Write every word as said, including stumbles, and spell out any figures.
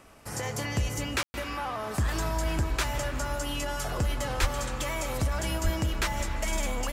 Said the least and did the most. I know we know better, but we up with the whole gang. Shorty with me back then.